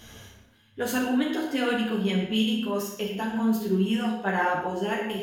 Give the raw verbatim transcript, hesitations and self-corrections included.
Los argumentos teóricos y empíricos están construidos para apoyar